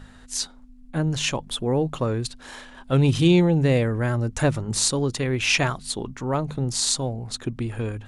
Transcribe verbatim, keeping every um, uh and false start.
and the shops were all closed. Only here and there around the taverns solitary shouts or drunken songs could be heard.